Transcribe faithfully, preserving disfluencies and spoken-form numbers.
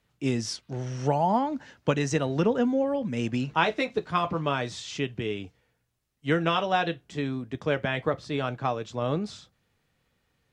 is wrong, but is it a little immoral? Maybe. I think the compromise should be you're not allowed to, to declare bankruptcy on college loans.